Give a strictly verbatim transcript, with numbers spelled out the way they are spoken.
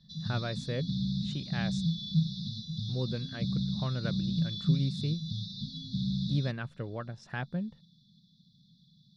have I said?" she asked, "more than I could honorably and truly say, even after what has happened?"